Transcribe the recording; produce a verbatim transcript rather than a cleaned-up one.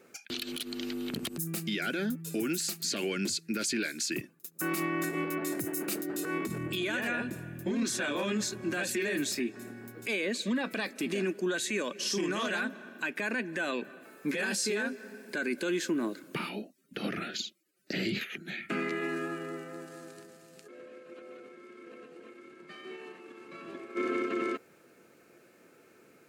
I ara, uns segons de silenci. I ara, uns segons de silenci. És una pràctica d'inoculació sonora a càrrec del Gràcia Territori Sonor. Pau Torres Eigne.